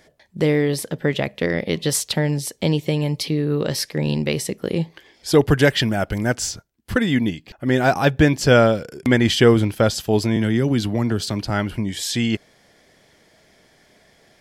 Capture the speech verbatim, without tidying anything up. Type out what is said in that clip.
there's a projector. It just turns anything into a screen, basically. So projection mapping, that's pretty unique. I mean, I, I've been to many shows and festivals, and, you know, you always wonder sometimes when you see